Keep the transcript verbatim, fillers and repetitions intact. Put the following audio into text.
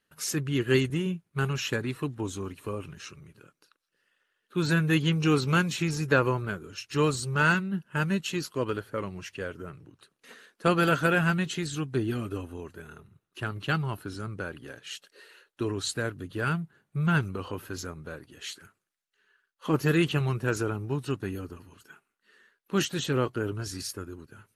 رقص بی‌قیدی منو شریف و بزرگوار نشون میداد. تو زندگیم جز من چیزی دوام نداشت. جز من همه چیز قابل فراموش کردن بود. تا بالاخره همه چیز رو به یاد آوردم. کم کم حافظم برگشت. درست‌تر بگم من به حافظم برگشتم. خاطره‌ای که منتظرم بود رو به یاد آوردم. پشت چراغ قرمز ایستاده بودم.